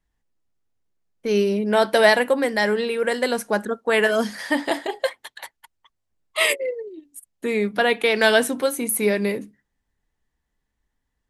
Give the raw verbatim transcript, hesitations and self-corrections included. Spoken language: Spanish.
Sí, no, te voy a recomendar un libro, el de los cuatro acuerdos. Sí, para que no hagas suposiciones.